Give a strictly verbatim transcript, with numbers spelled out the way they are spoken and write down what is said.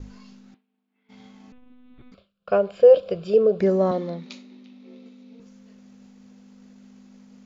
концерт димы билана